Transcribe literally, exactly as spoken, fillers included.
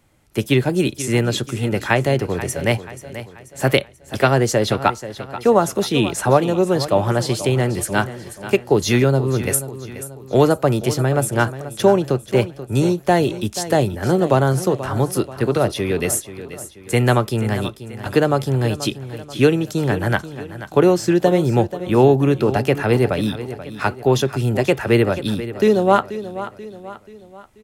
できる限り自然の食品で買いたいところですよね。さて、いかがでしたでしょうか。今日は少し触りの部分しかお話ししていないんですが、結構重要な部分です。大雑把に言ってしまいますが、腸にとってに対いち対ななのバランスを保つということが重要です。善玉菌がに、悪玉菌がいち、日和見菌がなな。これをするためにも、ヨーグルトだけ食べればいい、発酵食品だけ食べればいいというのは、